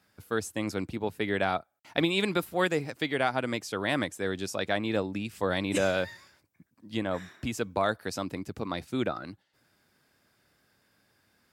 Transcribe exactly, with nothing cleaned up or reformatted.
the first things when people figured out, I mean, even before they figured out how to make ceramics, they were just like, I need a leaf or I need a, you know, piece of bark or something to put my food on.